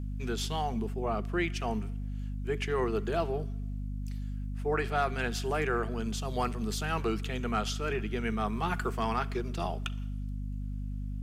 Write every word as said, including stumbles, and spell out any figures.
this song before I preach on victory over the devil. forty-five minutes later, when someone from the sound booth came to my study to give me my microphone, I couldn't talk.